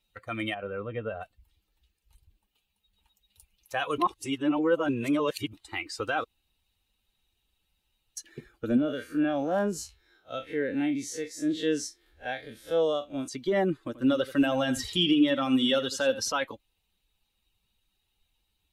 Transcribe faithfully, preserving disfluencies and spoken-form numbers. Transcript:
are coming out of there. Look at that. That would see then over the Ningala tank. So that with another Fresnel lens up here at ninety-six inches, that could fill up once again with another Fresnel lens, heating it on the other side of the cycle.